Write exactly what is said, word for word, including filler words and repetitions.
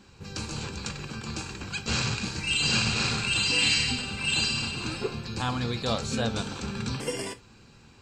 How many we got? Seven.